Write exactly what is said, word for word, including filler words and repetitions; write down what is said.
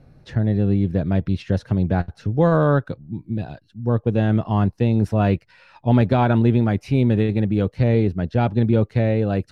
maternity leave that might be stressed coming back to work, work with them on things like, oh my God, I'm leaving my team. Are they going to be okay? Is my job going to be okay? Like